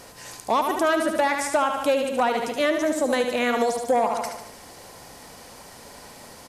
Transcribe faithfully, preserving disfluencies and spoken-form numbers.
Oftentimes, a backstop gate right at the entrance will make animals balk.